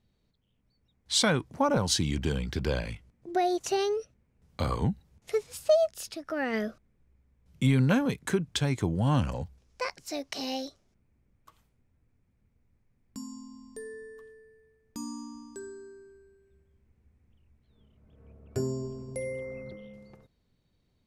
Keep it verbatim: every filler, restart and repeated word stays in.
So, what else are you doing today? Waiting. Oh? For the seeds to grow. You know it could take a while. That's okay.